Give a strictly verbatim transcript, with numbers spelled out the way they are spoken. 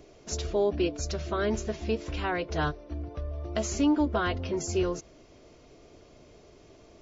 four bits defines the fifth character. A single byte conceals